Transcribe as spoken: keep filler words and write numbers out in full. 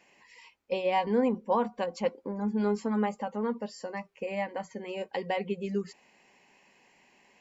E eh, non importa, cioè, non, non sono mai stata una persona che andasse negli alberghi di lusso.